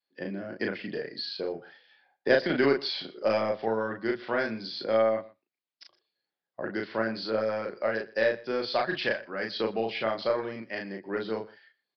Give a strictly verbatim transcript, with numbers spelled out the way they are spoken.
in a, in a few days. So that's going to do it uh, for our good friends, uh, our good friends uh, at, at uh, Soccer Chat, right? So both Sean Sutherland and Nick Rizzo